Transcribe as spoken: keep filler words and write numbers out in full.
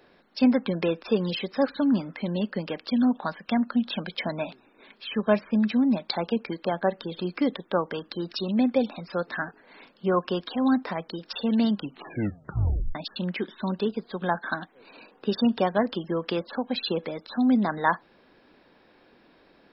Chenda Dumbe Tsing Shu Tsak Sumning Pime Gungap General Council Cam Kun Chimbuchone, Sugar Simjune Tage Kukagar Ki Rigu to Tobe Ki Ji Mebel Hensota, Yoke Kewan Taki Chemengi, Shimju Sonde Zuglaka, Tishin Gagar Ki Yoke Soka Shebe Tsungmin Namla.